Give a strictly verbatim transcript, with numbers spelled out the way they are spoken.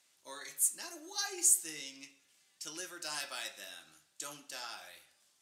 Or it's not a wise thing to live or die by them. Don't die.